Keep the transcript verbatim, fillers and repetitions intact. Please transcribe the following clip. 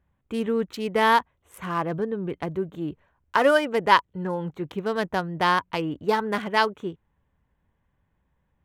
ꯇꯤꯔꯨꯆꯤꯗ ꯁꯥꯔꯕ ꯅꯨꯃꯤꯠ ꯑꯗꯨꯒꯤ ꯑꯔꯣꯏꯕꯗ ꯅꯣꯡ ꯆꯨꯈꯤꯕ ꯃꯇꯝꯗ ꯑꯩ ꯌꯥꯝꯅ ꯍꯔꯥꯎꯈꯤ꯫